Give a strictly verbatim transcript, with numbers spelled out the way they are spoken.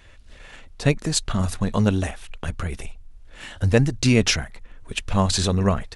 Take this pathway on the left, I pray thee, and then the deer track, which passes on the right.